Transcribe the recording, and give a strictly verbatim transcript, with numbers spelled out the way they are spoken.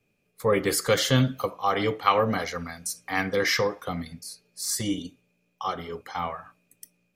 For a discussion of audio power measurements and their shortcomings, see audio power.